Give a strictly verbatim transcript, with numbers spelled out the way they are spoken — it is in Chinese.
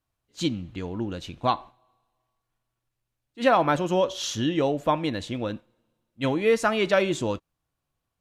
净流入的情况。接下来我们来说说石油方面的新闻。纽约商业交易所